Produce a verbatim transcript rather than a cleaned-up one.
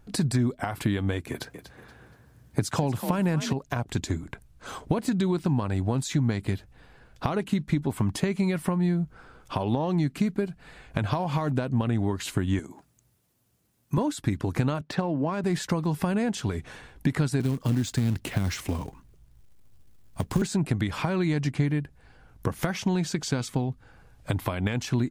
What to do after you make it. It's called financial aptitude. What to do with the money once you make it, how to keep people from taking it from you, how long you keep it, and how hard that money works for you. Most people cannot tell why they struggle financially because they don't understand cash flow. A person can be highly educated, professionally successful, and financially